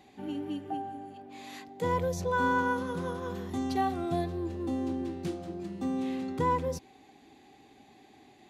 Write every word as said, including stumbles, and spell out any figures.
Teruslah jalan, terus